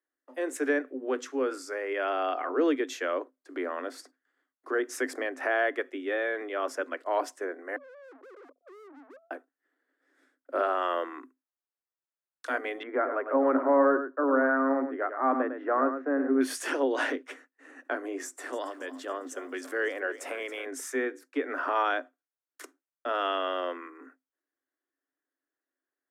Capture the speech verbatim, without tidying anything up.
incident, which was a uh, a really good show, to be honest. Great six-man tag at the end. You also had like Austin and Mary. Um, I mean, you got like Owen Hart around. You got Ahmed Johnson, who is still like, I mean, he's still Ahmed Johnson, but he's very entertaining. Sid's getting hot. Um,